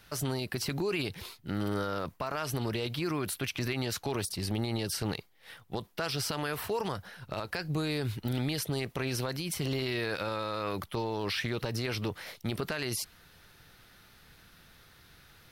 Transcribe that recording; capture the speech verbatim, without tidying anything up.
Разные категории по-разному реагируют с точки зрения скорости изменения цены. Вот та же самая форма, как бы местные производители, кто шьет одежду, не пытались